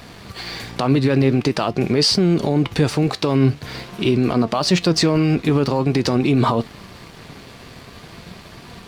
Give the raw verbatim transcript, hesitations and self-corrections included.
Damit werden eben die Daten gemessen und per Funk dann eben an eine Basisstation übertragen, die dann im Haus